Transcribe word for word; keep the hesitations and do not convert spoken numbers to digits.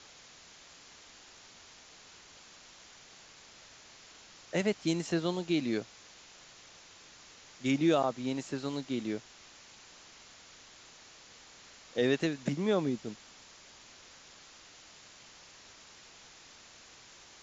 Evet, yeni sezonu geliyor. Geliyor abi, yeni sezonu geliyor. Evet evet, bilmiyor muydun?